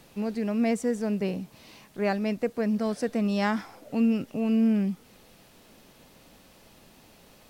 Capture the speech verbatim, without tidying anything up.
De unos meses donde realmente pues no se tenía un, un,